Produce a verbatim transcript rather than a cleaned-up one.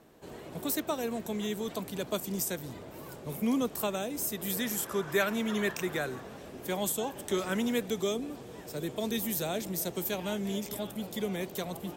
Donc on ne sait pas réellement combien il vaut tant qu'il n'a pas fini sa vie. Donc nous, notre travail, c'est d'user jusqu'au dernier millimètre légal. Faire en sorte qu'un millimètre de gomme, ça dépend des usages, mais ça peut faire vingt mille, trente mille kilomètres, quarante mille